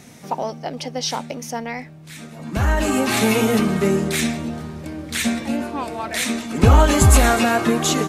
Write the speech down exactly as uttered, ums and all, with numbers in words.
followed them to the shopping center. I just want water. In all this time I pictured